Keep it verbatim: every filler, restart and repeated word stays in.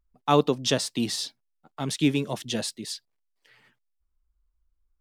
out of justice. Almsgiving of justice.